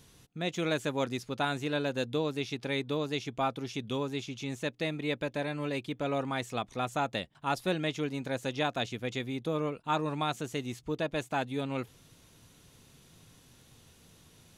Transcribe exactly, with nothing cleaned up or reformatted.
Meciurile se vor disputa în zilele de douăzeci și trei, douăzeci și patru și douăzeci și cinci septembrie pe terenul echipelor mai slab clasate. Astfel, meciul dintre Săgeata și F C Viitorul ar urma să se dispute pe stadionul